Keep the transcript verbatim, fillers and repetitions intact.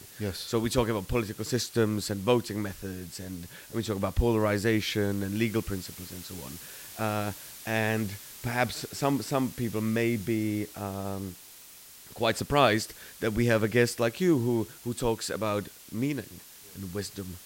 Yes. So we talk about political systems and voting methods, and, and we talk about polarization and legal principles and so on. Uh, and perhaps some some people may be um, quite surprised that we have a guest like you who, who talks about meaning and wisdom